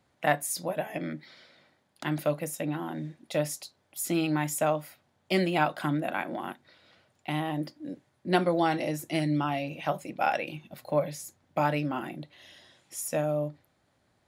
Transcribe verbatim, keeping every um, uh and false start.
That's what I'm I'm focusing on, just seeing myself in the outcome that I want. And number one is in my healthy body, of course, body, mind. So